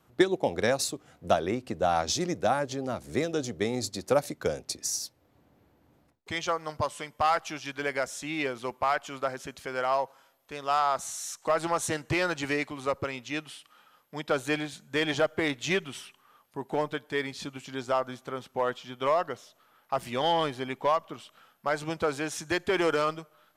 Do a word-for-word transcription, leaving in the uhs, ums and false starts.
pelo Congresso da lei que dá agilidade na venda de bens de traficantes. Quem já não passou em pátios de delegacias ou pátios da Receita Federal, tem lá quase uma centena de veículos apreendidos, muitas deles, deles já perdidos por conta de terem sido utilizados em transporte de drogas, aviões, helicópteros, mas muitas vezes se deteriorando